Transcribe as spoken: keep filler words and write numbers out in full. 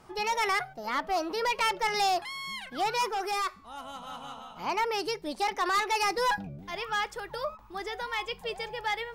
चलेगा ना? तो यहाँ पे हिंदी में टाइप कर ले। ये देख हो गया, है ना मैजिक फीचर, कमाल का जादू। अरे वाह छोटू, मुझे तो मैजिक फीचर के बारे में